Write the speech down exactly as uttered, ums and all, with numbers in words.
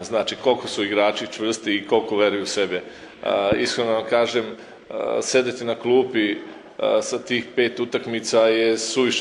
Znači koliko su igrači čvrsti i koliko veruju u sebe. Iskreno vam kažem, sedeti na klupi sa tih pet utakmica je suviše